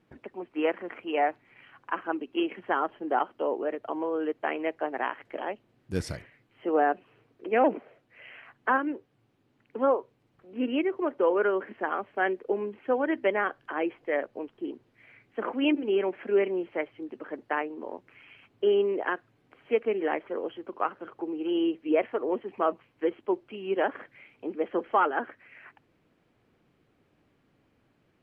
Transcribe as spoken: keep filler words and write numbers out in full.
het ek moes deurgegee. Ek gaan 'n bietjie gesels vandag daaroor dat almal hulle tuine kan regkry. Dis hy. So, uh, ja. Um, wel, die rede kom ek daaroor wil gesels, want om sade binne huis te ontkiem. Dis 'n goeie manier om vroeër in die seisoen te begin tuin maak. En ek seker die luister, ons het ook agtergekom, hierdie weer van ons is maar wispelturig en wisselvallig.